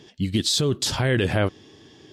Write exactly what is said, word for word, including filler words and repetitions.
you get so tired of having